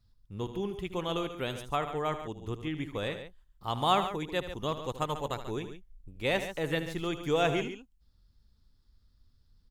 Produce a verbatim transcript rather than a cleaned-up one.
নতুন ঠিকনালৈ ট্ৰেন্সফাৰ কৰাৰ পদ্ধতিৰ বিষয়ে আমাৰ সৈতে ফোনত কথা নপতাকৈ গেছ এজেন্সীলৈ কিয় আহিল?